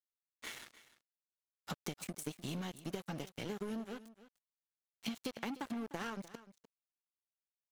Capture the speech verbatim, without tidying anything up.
Ob der Typ sich jemals wieder von der Stelle rühren wird? Er steht einfach nur da und